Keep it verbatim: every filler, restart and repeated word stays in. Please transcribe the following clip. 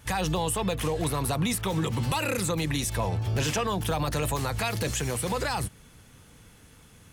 Każdą osobę, którą uznam za bliską lub bardzo mi bliską. Narzeczoną, która ma telefon na kartę, przeniosłem od razu.